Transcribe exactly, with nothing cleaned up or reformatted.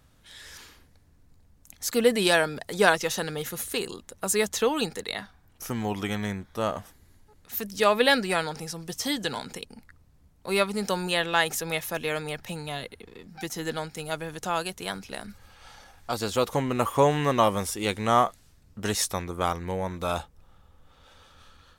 Skulle det göra, göra att jag känner mig fulfilled? Alltså jag tror inte det. Förmodligen inte. För jag vill ändå göra någonting som betyder någonting. Och jag vet inte om mer likes och mer följare och mer pengar betyder någonting överhuvudtaget egentligen. Alltså jag tror att kombinationen av ens egna bristande välmående